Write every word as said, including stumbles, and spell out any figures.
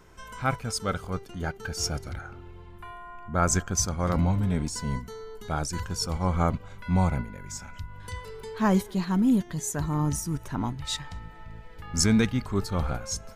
هر کس برای خود یک قصه داره. بعضی قصه ها را ما می نویسیم، بعضی قصه ها هم ما را می نویسن. حیف که همه قصه ها زود تمام میشن. زندگی کوتاه است.